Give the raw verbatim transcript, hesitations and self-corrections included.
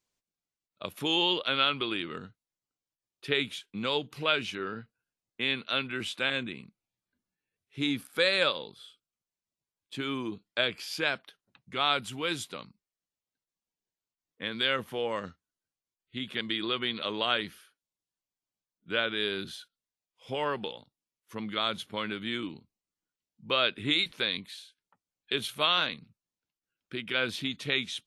A fool, an unbeliever, takes no pleasure in understanding. He fails to accept God's wisdom, and therefore he can be living a life that is horrible from God's point of view. But he thinks it's fine because he takes